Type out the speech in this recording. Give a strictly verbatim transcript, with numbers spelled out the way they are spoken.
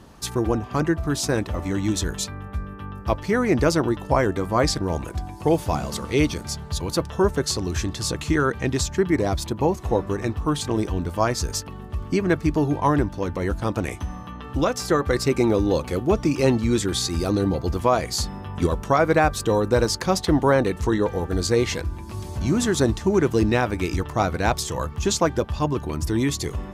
for one hundred percent of your users. Aperion doesn't require device enrollment, profiles, or agents, so it's a perfect solution to secure and distribute apps to both corporate and personally owned devices, even to people who aren't employed by your company. Let's start by taking a look at what the end users see on their mobile device, your private app store that is custom branded for your organization. Users intuitively navigate your private app store just like the public ones they're used to.